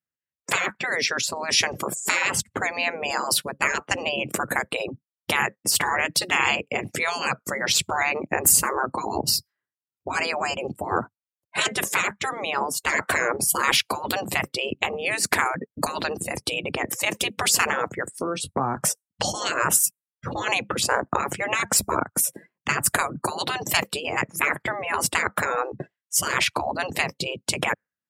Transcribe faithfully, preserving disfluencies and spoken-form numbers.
Factor is your solution for fast premium meals without the need for cooking. Get started today and fuel up for your spring and summer goals. What are you waiting for? Head to factormeals.com slash golden50 and use code golden fifty to get fifty percent off your first box plus twenty percent off your next box. That's code golden fifty at factormeals.com slash golden50 to get